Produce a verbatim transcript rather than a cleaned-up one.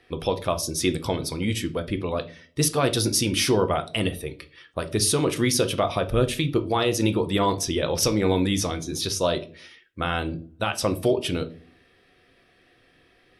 the podcast and seeing the comments on YouTube where people are like, this guy doesn't seem sure about anything. Like there's so much research about hypertrophy, but why hasn't he got the answer yet? Or something along these lines. It's just like, man, that's unfortunate.